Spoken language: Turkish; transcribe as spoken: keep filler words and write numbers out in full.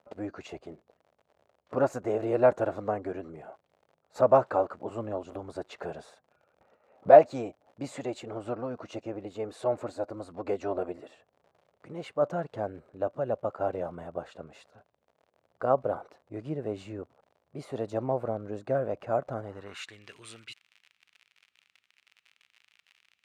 Büyük Çekin. Burası devriyeler tarafından görünmüyor. Sabah kalkıp uzun yolculuğumuza çıkarız. Belki bir süre için huzurlu uyku çekebileceğimiz son fırsatımız bu gece olabilir. Güneş batarken lapa lapa kar yağmaya başlamıştı. Gabrand, Yugir ve Jiyub bir süre cama vuran rüzgar ve kar taneleri eşliğinde uzun bir